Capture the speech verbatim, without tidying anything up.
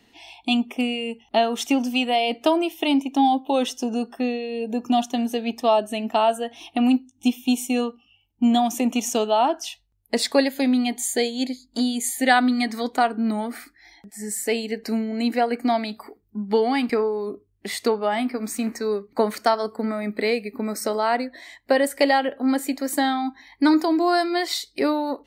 em que uh, o estilo de vida é tão diferente e tão oposto do que, do que nós estamos habituados em casa, é muito difícil não sentir saudades. A escolha foi minha de sair e será minha de voltar de novo, de sair de um nível económico bom, em que eu estou bem, que eu me sinto confortável com o meu emprego e com o meu salário, para se calhar uma situação não tão boa, mas eu